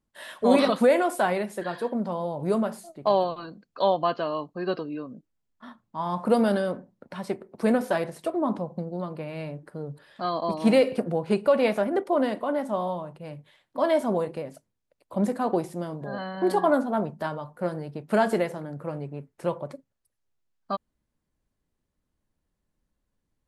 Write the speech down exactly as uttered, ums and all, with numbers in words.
오히려 어, 부에노스아이레스가 조금 더 위험할 수도 있겠다. 어, 어, 맞아. 거기가 더 위험해. 아, 그러면은 다시 부에노스아이레스 조금만 더 궁금한 게 그 어, 어, 어. 길에 뭐 길거리에서 핸드폰을 꺼내서 이렇게 꺼내서 뭐 이렇게 검색하고 있으면 뭐 아, 훔쳐가는 사람이 있다 막 그런 얘기 브라질에서는 그런 얘기 들었거든. 어,